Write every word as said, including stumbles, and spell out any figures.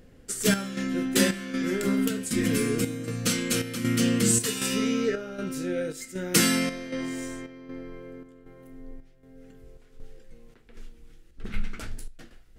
City under stars.